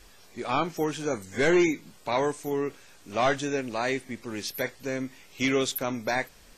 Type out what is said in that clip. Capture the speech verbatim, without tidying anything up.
The armed forces are very powerful, larger than life. People respect them. Heroes come back.